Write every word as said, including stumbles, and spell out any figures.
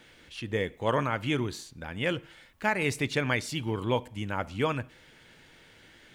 și de coronavirus. Daniel, care este cel mai sigur loc din avion?